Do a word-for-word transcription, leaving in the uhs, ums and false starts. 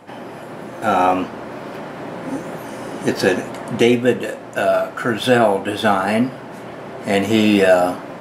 Um, it's a David uh, Kurzel design, and he uh,